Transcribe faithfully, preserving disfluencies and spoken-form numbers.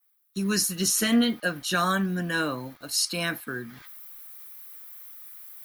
He was the descendant of John Monod of Stamford.